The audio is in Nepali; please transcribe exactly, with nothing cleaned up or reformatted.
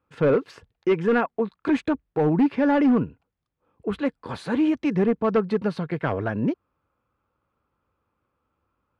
फेल्प्स एकजना उत्कृष्ट पौडी खेलाडी हुन्। उसले कसरी यति धेरै पदक जित्न सकेका होलान् नि?